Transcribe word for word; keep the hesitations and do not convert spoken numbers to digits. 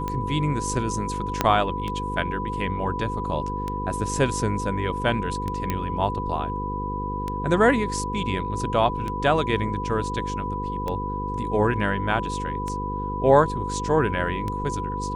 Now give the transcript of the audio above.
Convening the citizens for the trial of each offender became more difficult, as the citizens and the offenders continually multiplied. And the ready expedient was adopted of delegating the jurisdiction of the people to the ordinary magistrates, or to extraordinary inquisitors.